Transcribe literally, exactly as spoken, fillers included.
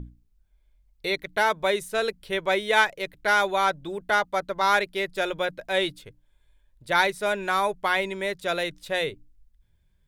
एकटा बैसल खेबैआ एकटा वा दूटा पतवार के चलबैत अछि, जाहिसँ नाओ पानिमे चलैत छै।